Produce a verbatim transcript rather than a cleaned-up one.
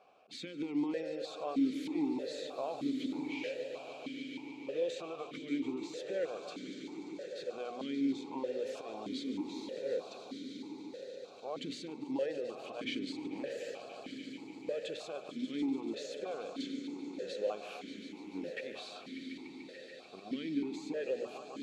Set their minds on the fullness of the flesh. They shall live according to the Spirit. Set their minds on the things of the Spirit. For to set the mind on the flesh is death, but to set the mind on the Spirit is life and peace. The mind is set on the